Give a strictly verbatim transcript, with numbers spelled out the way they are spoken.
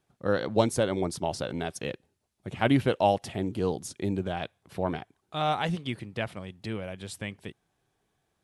or one set and one small set, and that's it. Like, how do you fit all ten guilds into that format? Uh, I think you can definitely do it. I just think that